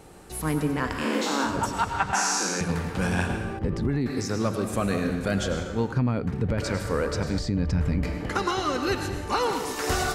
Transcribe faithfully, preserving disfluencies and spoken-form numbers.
Finding that child. So bad. It really is a lovely, funny adventure. We'll come out the better for it, having seen it, I think. Come on, let's bounce!